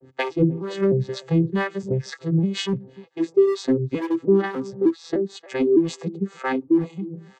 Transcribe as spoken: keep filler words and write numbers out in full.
She was with his faint nervous exclamation. If there's some beautiful else who's so strange that you frighten him,